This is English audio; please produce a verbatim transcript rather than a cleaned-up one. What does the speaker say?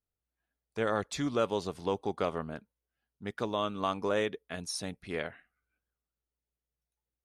There are two levels of local government: Miquelon-Langlade and Saint-Pierre.